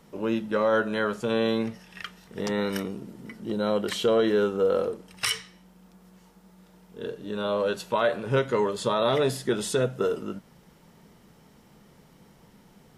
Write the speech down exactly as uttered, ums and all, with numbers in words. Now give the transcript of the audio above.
weed guard and everything, and you know, to show you the, you know, it's fighting the hook over the side. I'm just going to set the, the